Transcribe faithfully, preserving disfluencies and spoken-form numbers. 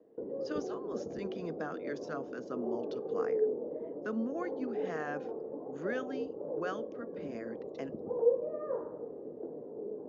So it's almost thinking about yourself as a multiplier. The more you have really well prepared and